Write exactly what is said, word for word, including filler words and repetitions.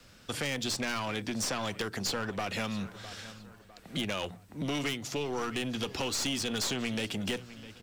the fan just now, and it didn't sound like they're concerned about him, you know, moving forward into the postseason, assuming they can get